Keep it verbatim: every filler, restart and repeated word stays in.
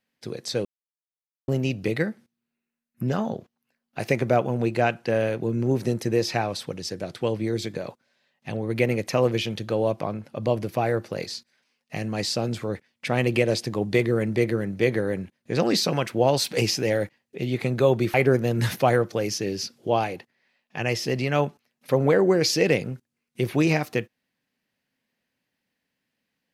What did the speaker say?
to it. So we need bigger? No. I think about when we got, uh, when we moved into this house, what is it, about twelve years ago, and we were getting a television to go up on above the fireplace. And my sons were trying to get us to go bigger and bigger and bigger. And there's only so much wall space there. You can go be wider than the fireplace is wide. And I said, you know, from where we're sitting, if we have to